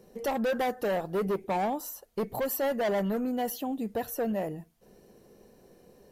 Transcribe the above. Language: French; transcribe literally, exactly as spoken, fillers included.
Il est ordonnateur des dépenses et procède à la nomination du personnel.